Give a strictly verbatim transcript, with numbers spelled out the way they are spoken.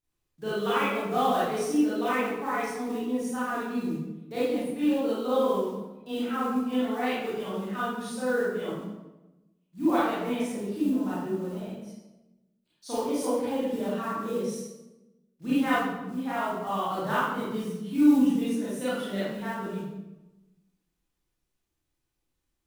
the light of God. They see the light of Christ on the inside of you. They can feel the love in how you interact with them and how you serve them. You are advancing the kingdom by doing that. So it's okay to be a hot mess. We have, we have uh, adopted this huge misconception that we have to be